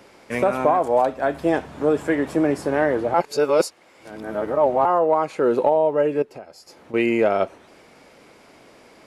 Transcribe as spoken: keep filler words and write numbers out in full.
That's probable. I, I can't really figure too many scenarios out. Say less. And then a good old wire washer is all ready to test. We uh,